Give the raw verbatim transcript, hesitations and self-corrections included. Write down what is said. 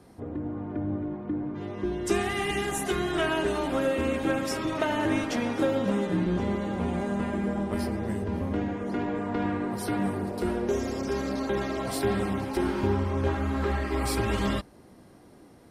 Dance the night away, grab somebody, drink a little more. What's the name? What's the name? What's the name? What's the name?